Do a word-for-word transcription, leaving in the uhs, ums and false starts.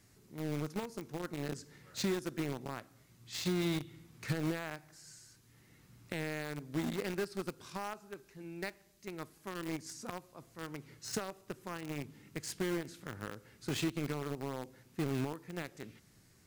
And what's most important is she is a being of light. She connects, and we, and this was a positive, connecting, affirming, self-affirming, self-defining experience for her, so she can go to the world feeling more connected.